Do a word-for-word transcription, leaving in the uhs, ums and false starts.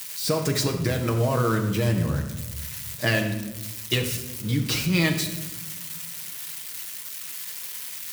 Celtics look dead in the water in January. And if you can't